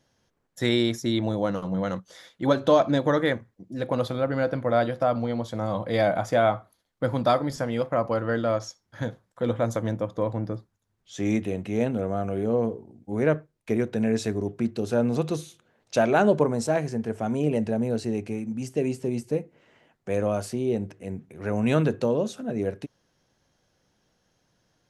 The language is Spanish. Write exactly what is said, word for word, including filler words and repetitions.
Sí, sí, muy bueno, muy bueno. Igual, toda, me acuerdo que le- cuando salió la primera temporada yo estaba muy emocionado. Eh, hacía, me juntaba con mis amigos para poder ver las, con los lanzamientos todos juntos. Sí, te entiendo, hermano. Yo hubiera querido tener ese grupito. O sea, nosotros charlando por mensajes entre familia, entre amigos, así de que viste, viste, viste, pero así en, en reunión de todos suena divertido.